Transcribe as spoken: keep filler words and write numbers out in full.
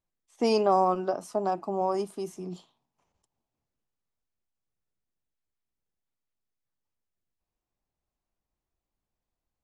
Sí, no, la- suena como difícil.